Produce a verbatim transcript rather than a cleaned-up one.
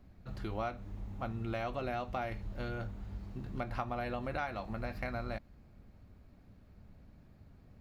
ถือว่ามันแล้วก็แล้วไปเออมันทำอะไรเราไม่ได้หรอกมันได้แค่นั้นแหละ